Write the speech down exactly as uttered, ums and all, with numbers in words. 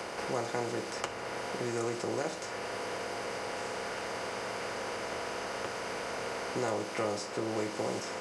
one hundred with a little left. Now it draws to the waypoint.